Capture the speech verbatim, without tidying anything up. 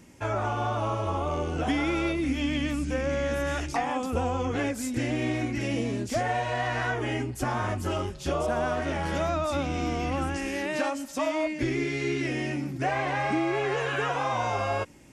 Being there and for extending care in times of joy and tears, just for being there.